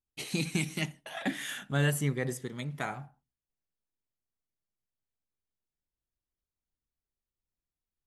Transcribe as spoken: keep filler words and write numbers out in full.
Mas assim, eu quero experimentar.